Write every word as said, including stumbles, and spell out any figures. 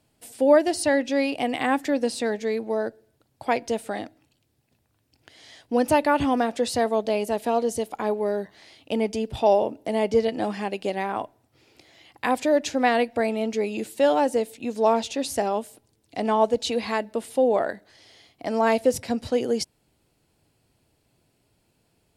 for the surgery and after the surgery were quite different. Once I got home after several days, I felt as if I were in a deep hole and I didn't know how to get out. After a traumatic brain injury, you feel as if you've lost yourself and all that you had before, and life is completely